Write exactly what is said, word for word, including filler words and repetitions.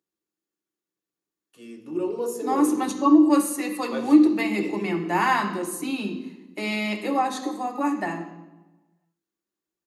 que dura uma semana. Nossa, mas como você foi mas, muito bem recomendado, assim, é, eu acho que eu vou aguardar.